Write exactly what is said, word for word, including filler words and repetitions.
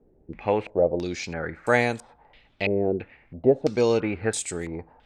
in post-revolutionary France, and disability history